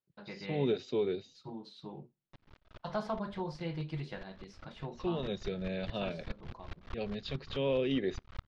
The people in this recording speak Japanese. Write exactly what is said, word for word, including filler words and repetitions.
だけで、そうです、そうです。そうそう。硬さも調整できるじゃないですか、消そうなん化ですよね。はい。優しさとか。いや、めちゃくちゃいいです。